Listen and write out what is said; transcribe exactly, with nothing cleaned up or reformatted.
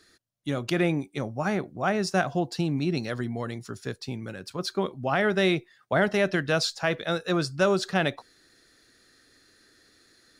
you know, getting, you know, why, why is that whole team meeting every morning for fifteen minutes? What's going, why are they, why aren't they at their desk typing? It was those kind of